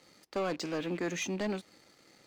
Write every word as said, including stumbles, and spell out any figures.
Stoacıların görüşünden